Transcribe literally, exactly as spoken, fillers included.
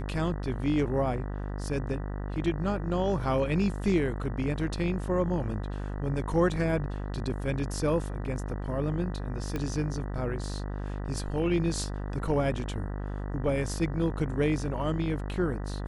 Count de Villeroy said that he did not know how any fear could be entertained for a moment when the court had to defend itself against the Parliament and the citizens of Paris, His Holiness the Coadjutor, who by a signal could raise an army of curates